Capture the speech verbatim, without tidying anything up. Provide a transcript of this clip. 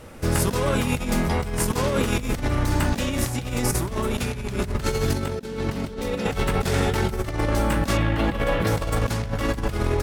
Свої, свої, і всі свої.